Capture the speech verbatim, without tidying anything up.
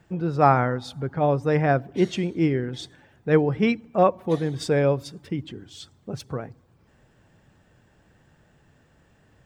desires, because they have itching ears. They will heap up for themselves teachers. Let's pray.